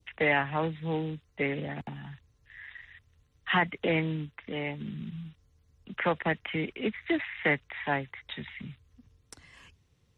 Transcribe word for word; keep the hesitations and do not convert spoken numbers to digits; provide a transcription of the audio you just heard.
their household, their hard-earned um, property. It's just sad sight to see.